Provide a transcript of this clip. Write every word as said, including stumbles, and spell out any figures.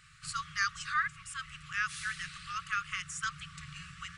So now we heard from some people out here that the walkout had something to do with